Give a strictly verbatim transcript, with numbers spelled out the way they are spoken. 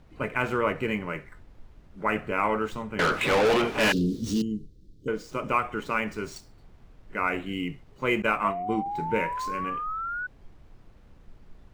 like as they're like getting like wiped out or something, they're killed, and he, the Doctor Scientist guy, he played that on loop to Bix, and it